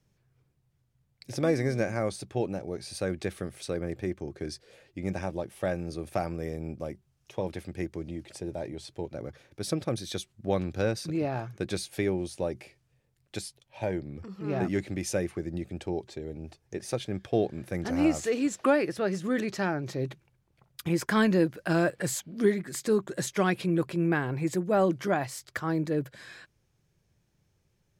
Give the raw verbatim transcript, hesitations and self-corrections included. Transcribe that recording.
It's amazing, isn't it, how support networks are so different for so many people, because you can have like friends or family and like twelve different people and you consider that your support network. But sometimes it's just one person yeah. that just feels like just home mm-hmm. yeah. that you can be safe with and you can talk to, and it's such an important thing to and have. And he's, he's great as well. He's really talented. He's kind of uh, a really still a striking-looking man. He's a well-dressed kind of